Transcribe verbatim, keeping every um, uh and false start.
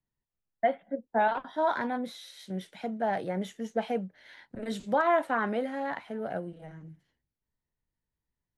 بس بصراحة انا مش مش بحب، يعني مش مش بحب، مش بعرف اعملها حلوة قوي يعني.